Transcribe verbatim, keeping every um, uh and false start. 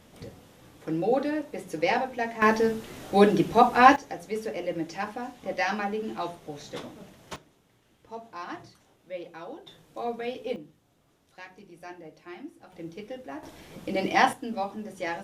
Von Mode bis zu Werbeplakate wurden die Pop Art als visuelle Metapher der damaligen Aufbruchsstimmung. Pop Art, way out or way in? Fragte die Sunday Times auf dem Titelblatt in den ersten Wochen des Jahres